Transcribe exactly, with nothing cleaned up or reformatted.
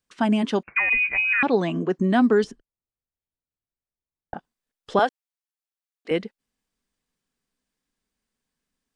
financial modeling with numbers plus did